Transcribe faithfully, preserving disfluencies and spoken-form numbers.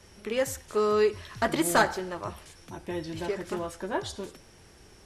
Блеск отрицательного. Вот. Опять же, эффекта. Да, хотела сказать, что